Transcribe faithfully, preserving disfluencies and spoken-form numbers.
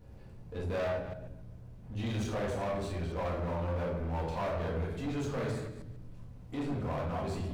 is that Jesus Christ obviously is God. We all know that, we've all taught there. But if Jesus Christ isn't God, and obviously he